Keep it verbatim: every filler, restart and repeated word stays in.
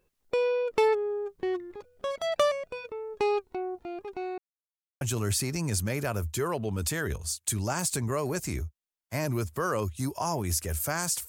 Modular seating is made out of durable materials to last and grow with you. And with Burrow, you always get fast,